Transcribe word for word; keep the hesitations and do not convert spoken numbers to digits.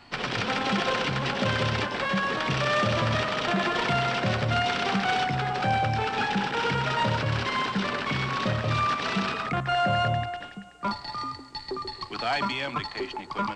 With I B M dictation equipment,